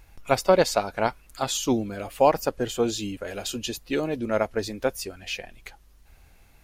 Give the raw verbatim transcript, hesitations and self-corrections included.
La storia sacra assume la forza persuasiva e la suggestione di una rappresentazione scenica.